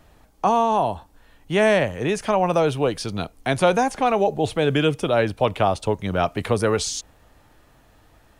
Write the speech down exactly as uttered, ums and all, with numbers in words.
Oh, yeah, it is kind of one of those weeks, isn't it? And so that's kind of what we'll spend a bit of today's podcast talking about, because there is